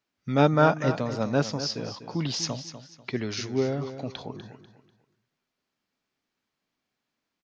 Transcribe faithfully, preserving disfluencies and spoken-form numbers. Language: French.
Mama est dans un ascenseur coulissant que le joueur contrôle.